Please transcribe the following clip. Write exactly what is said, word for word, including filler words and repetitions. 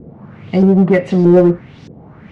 and you can get some really